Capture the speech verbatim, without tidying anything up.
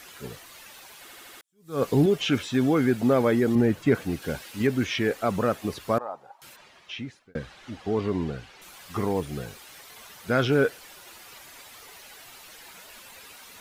Отсюда лучше всего видна военная техника, едущая обратно с парада. Чистая, ухоженная, грозная. Даже